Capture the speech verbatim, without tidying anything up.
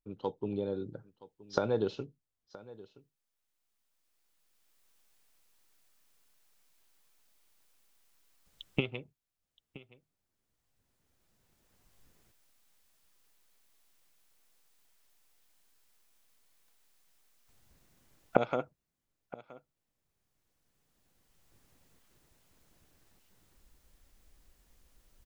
toplum genelinde. Sen ne diyorsun? Sen ne diyorsun? Hı hı, hı hı. Aha, aha.